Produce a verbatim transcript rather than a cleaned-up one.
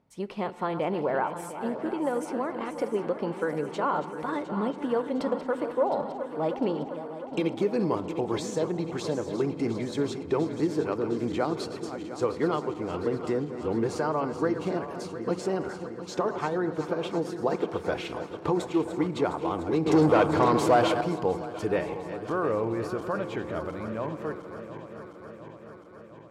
you can't find anywhere else, including those who aren't actively looking for a new job, but might be open to the perfect role, like me. In a given month, over seventy percent of LinkedIn users don't visit other leading job sites. So if you're not looking on LinkedIn, you'll miss out on great candidates, like Sandra. Start hiring professionals like a professional. Post your free job on linkedin.com slash people today. Burrow is a furniture company known for...